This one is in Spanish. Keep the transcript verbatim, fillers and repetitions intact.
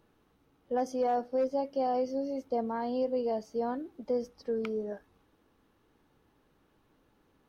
La ciudad fue saqueada y su sistema de irrigación destruido.